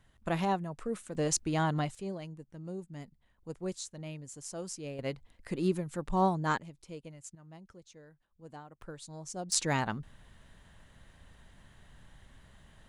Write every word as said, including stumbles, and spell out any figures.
but I have no proof for this beyond my feeling that the movement with which the name is associated could even for Paul not have taken its nomenclature without a personal substratum.